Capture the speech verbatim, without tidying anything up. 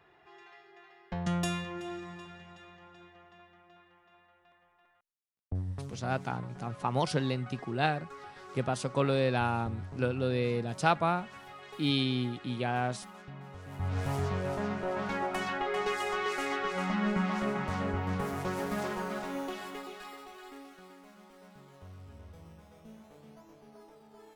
Pues ahora tan, tan famoso el lenticular, que pasó con lo de la, lo, lo de la chapa y, y ya...